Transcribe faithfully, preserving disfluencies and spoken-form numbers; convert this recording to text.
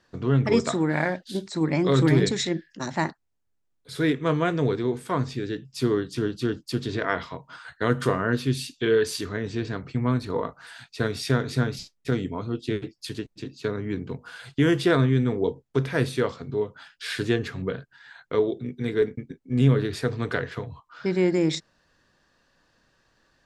很多人他得给我打。组人儿，你组人，呃，对，组人就是麻烦。所以慢慢的我就放弃了这就就就就这些爱好，然后转而去喜呃喜欢一些像乒乓球啊，像像像像羽毛球这这这这这样的运动，因为这样的运动我不太需要很多时间成本。呃，我那个你有这个相同的感受吗？对对对，